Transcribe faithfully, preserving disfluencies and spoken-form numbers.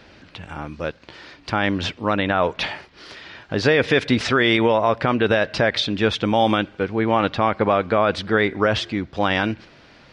um, but time's running out. Isaiah fifty-three, well, I'll come to that text in just a moment, but we want to talk about God's great rescue plan.